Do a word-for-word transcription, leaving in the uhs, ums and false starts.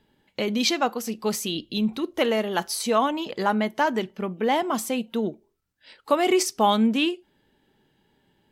E diceva così, così, in tutte le relazioni la metà del problema sei tu. Come rispondi?